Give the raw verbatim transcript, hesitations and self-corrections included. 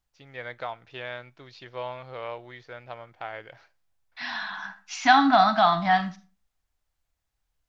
经典的港片，杜琪峰和吴宇森他们拍的。香港的港片